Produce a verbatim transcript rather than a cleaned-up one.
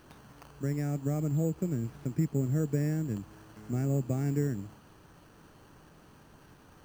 bring out Robin Holcomb and some people in her band, and Milo Binder, and